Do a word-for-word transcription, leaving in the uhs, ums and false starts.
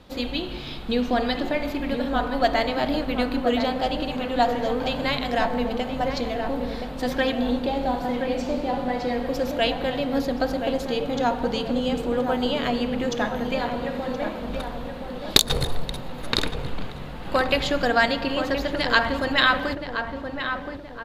Recipe new phone में। तो friend इसी वीडियो में हम आपको बताने वाले हैं। वीडियो की पूरी जानकारी के लिए वीडियो लास्ट तक जरूर देखना है। अगर आपने अभी तक हमारे चैनल को सब्सक्राइब नहीं किया है तो आपसे रिक्वेस्ट है कि आप हमारे चैनल को सब्सक्राइब कर लें। बहुत सिंपल सिंपल स्टेप है जो आपको देखनी है, फॉलो करनी है। आइए वीडियो स्टार्ट करते हैं। आप अपने फोन में कॉन्टैक्ट शो करवाने के लिए सबसे पहले आपके फ़ोन में आपको आपके फ़ोन में आपको